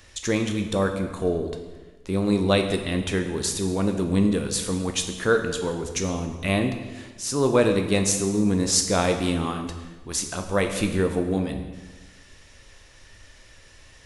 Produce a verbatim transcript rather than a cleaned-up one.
strangely dark and cold. The only light that entered was through one of the windows from which the curtains were withdrawn, and, silhouetted against the luminous sky beyond, was the upright figure of a woman.